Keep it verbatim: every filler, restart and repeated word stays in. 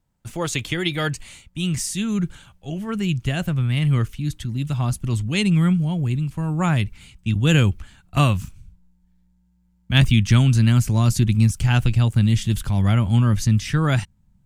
Four security guards being sued over the death of a man who refused to leave the hospital's waiting room while waiting for a ride. The widow of Matthew Jones announced a lawsuit against Catholic Health Initiatives Colorado, owner of Centura